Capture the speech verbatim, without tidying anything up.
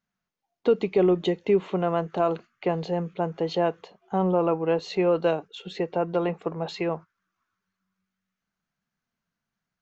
Tot i que l'objectiu fonamental que ens hem plantejat en l'elaboració de Societat de la Informació